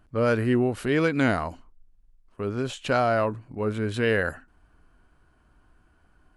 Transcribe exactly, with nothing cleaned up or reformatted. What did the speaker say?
But he will feel it now, for this child was his heir.